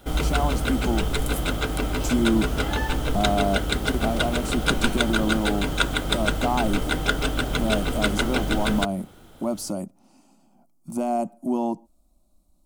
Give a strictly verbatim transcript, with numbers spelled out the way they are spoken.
challenge people to, uh, I, I actually put together a little uh, guide that uh, is available on my website that will